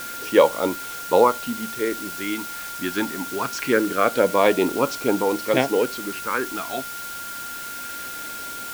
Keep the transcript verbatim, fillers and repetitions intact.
hier auch an Bauaktivitäten sehen. Wir sind im Ortskern gerade dabei, den Ortskern bei uns ganz ja. neu zu gestalten, auch